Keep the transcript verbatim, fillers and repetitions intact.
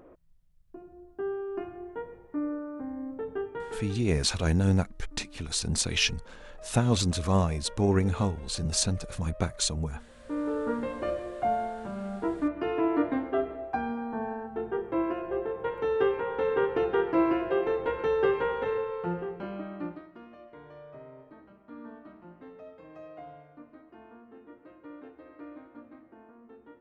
For years had I known that particular sensation, thousands of eyes boring holes in the centre of my back somewhere.